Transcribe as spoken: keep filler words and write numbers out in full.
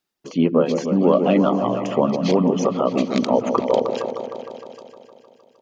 ist jeweils nur eine Art von Monosachariden aufgebaut.